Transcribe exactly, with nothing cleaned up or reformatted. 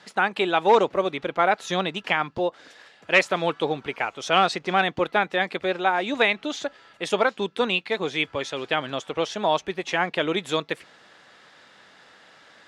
anche il lavoro proprio di preparazione di campo resta molto complicato. Sarà una settimana importante anche per la Juventus e soprattutto, Nick, così poi salutiamo il nostro prossimo ospite, c'è anche all'orizzonte